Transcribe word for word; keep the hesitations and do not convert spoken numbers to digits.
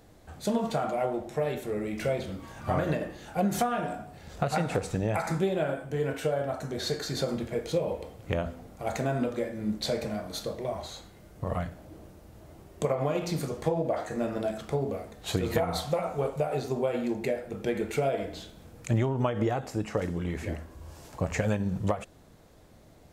Sometimes I will pray for a retracement. I'm right. in it, and fine. That's I, interesting, yeah. I can be in a be in a trade, and I can be sixty, seventy pips up. Yeah. And I can end up getting taken out of the stop loss. Right. But I'm waiting for the pullback and then the next pullback. So, so you that's, can... that that is the way you'll get the bigger trades. And you might be add to the trade, will you? If yeah. you gotcha. And then right.